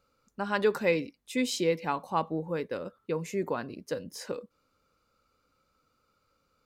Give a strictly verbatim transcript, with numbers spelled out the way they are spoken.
那他就可以去协调跨部会的永续管理政策。